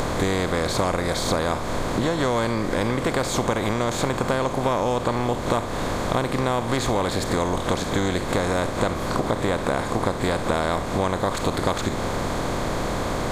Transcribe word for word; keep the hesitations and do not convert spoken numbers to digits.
T V-sarjassa. Ja, ja joo, en, en mitenkään superinnoissani tätä elokuvaa oota, mutta ainakin nämä on visuaalisesti ollut tosi tyylikkäitä, että kuka tietää, kuka tietää. Ja vuonna kaksituhattakaksikymmentä